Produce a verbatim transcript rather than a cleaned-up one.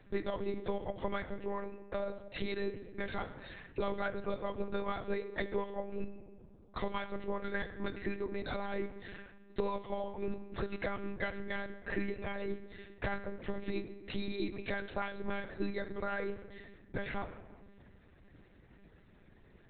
เรายิงตัวของความหมายของดวงทีนึงนะครับเรากลายเป็นตัวเราจำเป็นว่าเลยไอตัวของความหมายของดวงนั่นแหละมันคือดวงนี้อะไรตัวของพฤติกรรมการงานคือยังไงการทำสิ่งที่มีการสร้างมาคืออย่างไรนะครับ